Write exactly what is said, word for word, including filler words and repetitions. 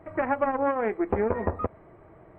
to have a word with you.